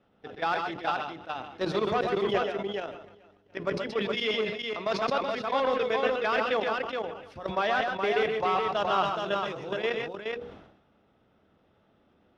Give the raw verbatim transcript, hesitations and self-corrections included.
ते प्यार कीता ते जुल्फां चुमियां ते बच्ची पुछदी है अम्मा साहब तुसीं कौन हो ते मेरे नाल प्यार क्यों प्यार क्यों फरमाया तेरे बाप दा नाम हज़रत हुरैर